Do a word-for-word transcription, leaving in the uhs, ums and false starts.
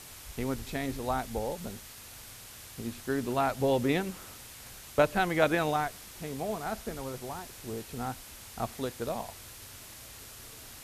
He went to change the light bulb, and he screwed the light bulb in. By the time he got in, the light came on. I was sitting there with this light switch, and I, I flicked it off.